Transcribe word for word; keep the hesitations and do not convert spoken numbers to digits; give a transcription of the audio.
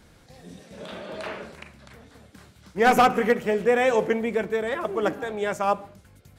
मियां साहब क्रिकेट खेलते रहे, ओपन भी करते रहे, आपको लगता है मियां साहब